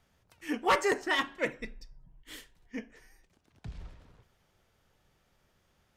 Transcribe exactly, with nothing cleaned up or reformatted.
What just happened?